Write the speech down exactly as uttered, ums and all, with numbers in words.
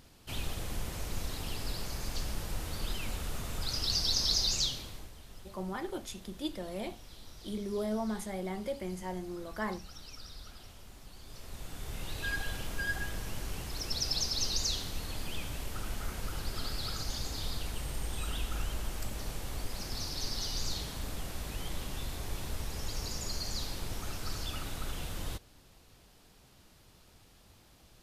Como algo chiquitito, ¿eh? Y luego más adelante pensar en un local.